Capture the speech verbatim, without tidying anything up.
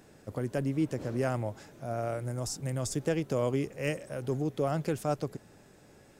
La qualità di vita che abbiamo eh, nei, nostri, nei nostri territori è dovuto anche al fatto che